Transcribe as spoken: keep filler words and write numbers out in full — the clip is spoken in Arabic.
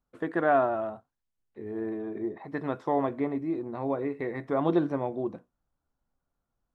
فكره آه، حته مدفوع ومجاني دي ان هو ايه، هي هي بتبقى موديلز موجوده.